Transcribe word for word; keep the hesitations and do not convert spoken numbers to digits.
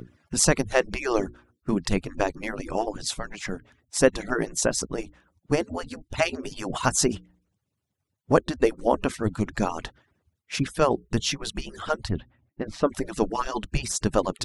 The second-hand dealer, who had taken back nearly all his furniture, said to her incessantly, "When will you pay me, you hussy?" What did they want of her, good God? She felt that she was being hunted, and something of the wild beast developed